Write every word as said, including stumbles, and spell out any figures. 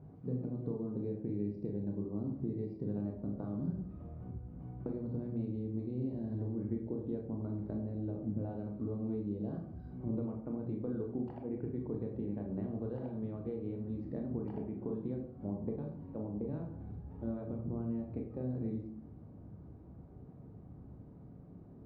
දැන් තමයි තෝගොන්ට free register වෙන්න පුළුවන්. ෆ්‍රී රෙජිස්ටර් වෙලා නැත්නම් තාම. වගේම තමයි මේ ගේම් එකේ ලොකු ග්‍රැෆික් ක්වොලිටියක් මම නම් හිතන්නේ බලා ගන්න පුළුවන් වෙයි කියලා. හොඳ මට්ටමක තිබ්බ ලොකු වැඩි ග්‍රැෆික් ක්වොලිටියක් තියෙන එකක් නෑ. මොකද මේ වගේ ගේම් රිලීස් කරන පොඩි ග්‍රැෆික් ක්වොලිටියක් මොඩ් එකක් එක මොඩ් එකක් වෙපන් ප්‍රමාණයක් එක්ක රිලීස්